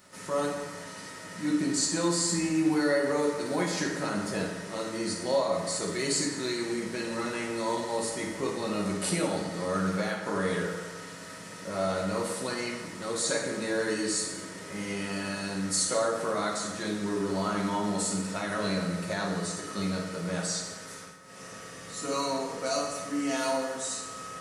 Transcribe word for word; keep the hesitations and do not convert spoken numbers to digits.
front, you can still see where I wrote the moisture content on these logs. So basically we've been running almost the equivalent of a kiln or an evaporator. Uh, no flame, no secondaries, and starved for oxygen. We're relying almost entirely on the catalyst to clean up the mess. So about three hours